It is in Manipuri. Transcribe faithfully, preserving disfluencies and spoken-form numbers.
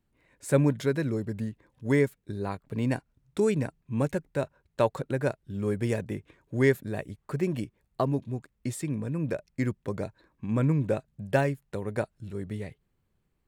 ꯁꯃꯨꯗ꯭ꯔꯗ ꯂꯣꯏꯕꯗꯤ ꯋꯦꯚ ꯂꯥꯛꯄꯅꯤꯅ ꯇꯣꯏꯅ ꯃꯊꯛꯇ ꯇꯥꯎꯈꯠꯂꯒ ꯂꯣꯏꯕ ꯌꯥꯗꯦ ꯋꯦꯚ ꯂꯥꯛꯏ ꯈꯨꯗꯤꯡꯒꯤ ꯑꯃꯨꯛ ꯃꯨꯛ ꯏꯁꯤꯡ ꯃꯅꯨꯡꯗ ꯏꯔꯨꯞꯄꯒ ꯃꯅꯨꯡꯗ ꯗꯥꯏꯚ ꯇꯧꯔꯒ ꯂꯣꯏꯕ ꯌꯥꯏ꯫